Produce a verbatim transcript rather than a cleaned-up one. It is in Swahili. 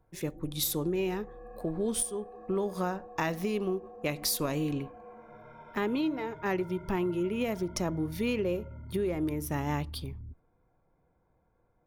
vya kujisomea kuhusu lugha adhimu ya Kiswahili. Amina alivipangilia vitabu vile juu ya meza yake.